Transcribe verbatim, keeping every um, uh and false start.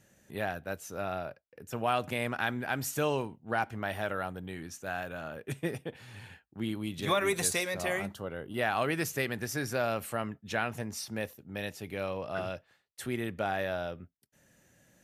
Yeah, that's uh, it's a wild game. I'm I'm still wrapping my head around the news that uh, we we. Just, you want to read the statement, Terry? On Twitter, yeah, I'll read the statement. This is uh, from Jonathan Smith minutes ago, uh, tweeted by um,